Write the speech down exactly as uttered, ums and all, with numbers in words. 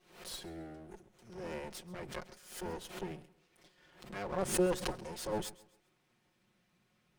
to there to make that the first beat. Now when I first done this, I was